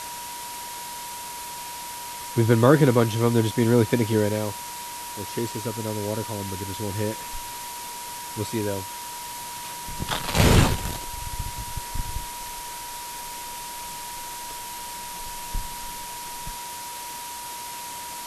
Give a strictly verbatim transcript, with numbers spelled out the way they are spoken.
We've been marking a bunch of them, they're just being really finicky right now. They'll chase us up and down the water column, but they just won't hit. We'll see though.